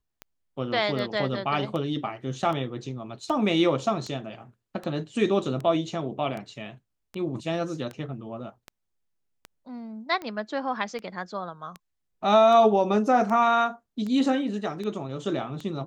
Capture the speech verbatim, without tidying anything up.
或者或者对对对或者八对对，或者一百，就下面有个金额嘛，上面也有上限的呀。他可能最多只能报一千五，报两千，你五千要自己要贴很多的。嗯，那你们最后还是给他做了吗？呃，我们在他医生一直讲这个肿瘤是良性的，